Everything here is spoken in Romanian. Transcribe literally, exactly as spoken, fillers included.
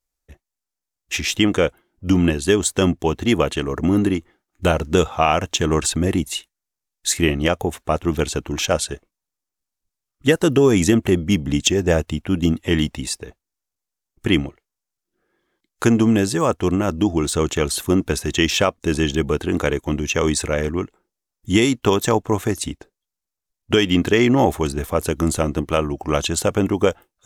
Și știm că Dumnezeu stă împotriva celor mândri, dar dă har celor smeriți. Scrie în Iacov patru, versetul șase. Iată două exemple biblice de atitudini elitiste. Primul. Când Dumnezeu a turnat Duhul Său cel Sfânt peste cei șaptezeci de bătrâni care conduceau Israelul, ei toți au profețit. Doi dintre ei nu au fost de față când s-a întâmplat lucrul acesta pentru că